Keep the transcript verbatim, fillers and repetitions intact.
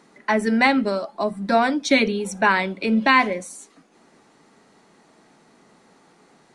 as a member of Don Cherry's band in Paris.